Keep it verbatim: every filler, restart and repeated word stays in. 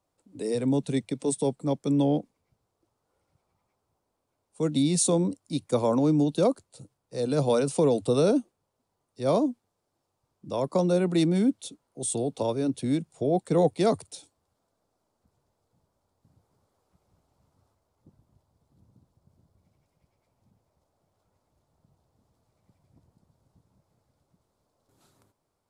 Dere må trykke på stoppknappen nå. For de som ikke har noe imot jakt, eller har et forhold til det, ja, da kan dere bli med ut, og så tar vi en tur på kråkejakt.